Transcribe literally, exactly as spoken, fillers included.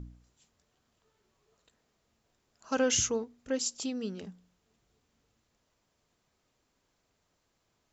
хорошо прости меня